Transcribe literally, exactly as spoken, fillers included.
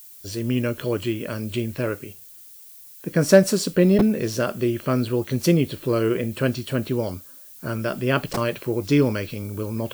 as immuno-oncology and gene therapy. The consensus opinion is that the funds will continue to flow in twenty twenty-one and that the appetite for deal-making will not